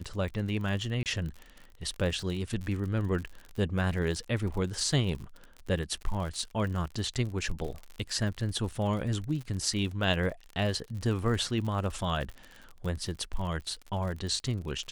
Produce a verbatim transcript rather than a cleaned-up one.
intellect and the imagination, especially if it be remembered that matter is everywhere the same, that its parts are not distinguishable, except in so far as we conceive matter as diversely modified, whence its parts are distinguished.